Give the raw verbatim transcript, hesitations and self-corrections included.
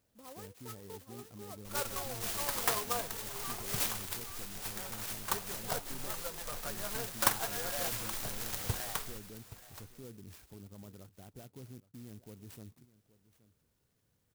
qui est réalisé à mes földön, és a földön is fognak a madarak táplálkozni, milyen koordination